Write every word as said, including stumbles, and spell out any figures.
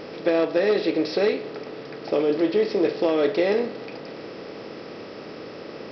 valve there, as you can see. So I'm reducing the flow again.